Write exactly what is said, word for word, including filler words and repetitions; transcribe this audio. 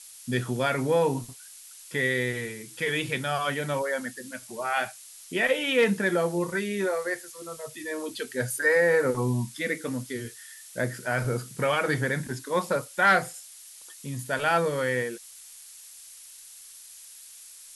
de jugar WoW, que, que dije, no, yo no voy a meterme a jugar. Y ahí entre lo aburrido, a veces uno no tiene mucho que hacer o quiere como que a, a probar diferentes cosas, estás instalado el